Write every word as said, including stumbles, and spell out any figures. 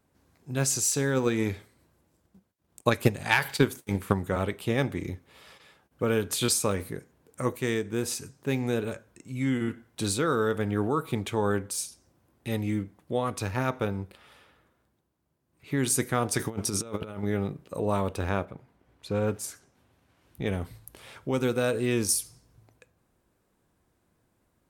necessarily like an active thing from God. It can be, but it's just like, okay, this thing that you deserve and you're working towards and you want to happen, here's the consequences of it. I'm going to allow it to happen. So that's, you know, whether that is